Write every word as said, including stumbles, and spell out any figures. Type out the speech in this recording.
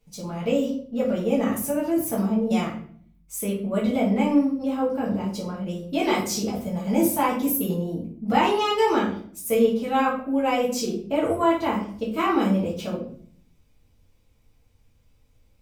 Jimare ya bayyana a sararin samaniya. Sai kuwa dilan nan ya hau kan gajimare yana ci a tunaninsa kitse ne. Bayan ya gama sai ya kira kura ya ce, ‘yar uwata ki kama ni da kyau.